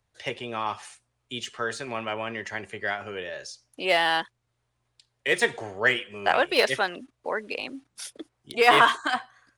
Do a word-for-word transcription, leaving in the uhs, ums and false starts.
picking off each person one by one. You're trying to figure out who it is. Yeah. It's a great movie. That would be a if, fun board game. Yeah. If,